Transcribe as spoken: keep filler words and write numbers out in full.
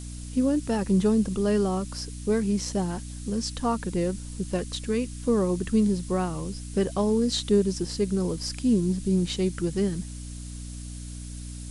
He went back and joined the Blaylocks, where he sat, less talkative, with that straight furrow between his brows that always stood as a signal of schemes being shaped within.